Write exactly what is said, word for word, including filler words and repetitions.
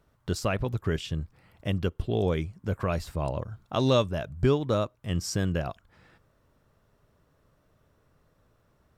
disciple the Christian, and deploy the Christ follower. I love that. Build up and send out.